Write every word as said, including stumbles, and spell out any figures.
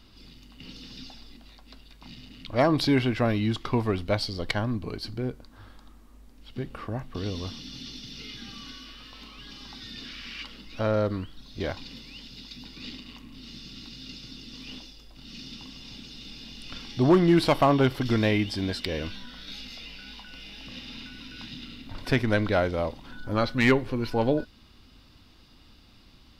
I am seriously trying to use cover as best as I can, but it's a bit, it's a bit crap, really. Um, yeah. The one use I found for grenades in this game, taking them guys out, and that's me up for this level.